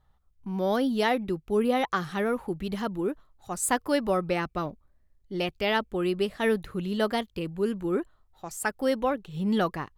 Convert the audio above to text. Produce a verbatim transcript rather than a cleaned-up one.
মই ইয়াৰ দুপৰীয়াৰ আহাৰৰ সুবিধাবোৰ সঁচাকৈ বৰ বেয়া পাওঁ। লেতেৰা পৰিৱেশ আৰু ধূলি লগা টেবুলবোৰ সঁচাকৈয়ে বৰ ঘিণ লগা।